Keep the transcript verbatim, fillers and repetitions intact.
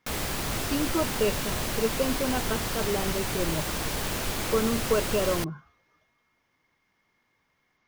Cinco Teja presenta una pasta blanda y cremosa, con un fuerte aroma.